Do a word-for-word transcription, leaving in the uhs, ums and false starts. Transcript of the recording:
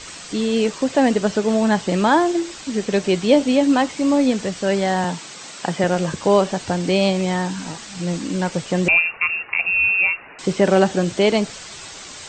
Y justamente pasó como una semana, yo creo que diez días máximo y empezó ya a cerrar las cosas, pandemia, una cuestión de... Se cerró la frontera,